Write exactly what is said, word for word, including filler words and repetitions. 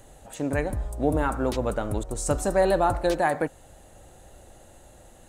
Option रहेगा वो मैं आप लोगों को बताऊंगा। तो सबसे पहले बात करते हैं आईपैड